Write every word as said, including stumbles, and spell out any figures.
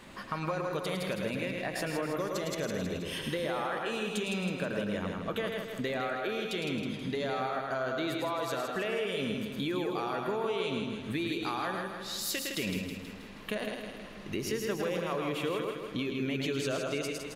हम वर्ब को चेंज कर देंगे, एक्शन वर्ड को चेंज कर देंगे, दे आर ईटिंग कर देंगे हम, okay, they are eating, they are these boys are playing, you are going, we are sitting, okay. This is the way how you should you make use of this